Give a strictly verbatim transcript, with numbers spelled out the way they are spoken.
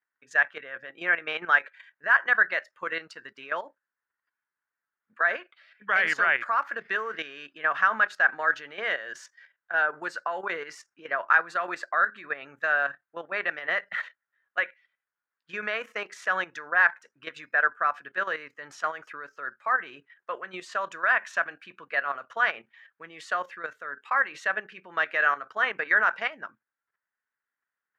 executive, and you know what I mean? Like, that never gets put into the deal, right? Right, and so right. profitability, you know, how much that margin is, uh, was always, you know, I was always arguing the, well, wait a minute, like, you may think selling direct gives you better profitability than selling through a third party, but when you sell direct, seven people get on a plane. When you sell through a third party, seven people might get on a plane, but you're not paying them.